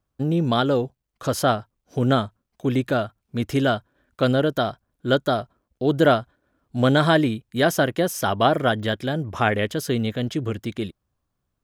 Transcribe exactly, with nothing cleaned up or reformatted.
तांणी मालव, खसा, हुना, कुलिका, मिथिला, कनरता, लता, ओद्रा, मनहाली ह्या सारक्या साबार राज्यांतल्यान भाड्याच्या सैनिकांची भरती केली.